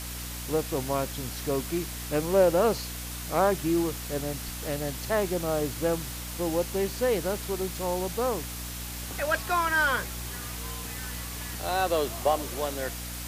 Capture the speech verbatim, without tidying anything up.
Letho, March, and Skokie, and let us argue and, and antagonize them for what they say. That's what it's all about. Hey, what's going on? Ah, those bums won their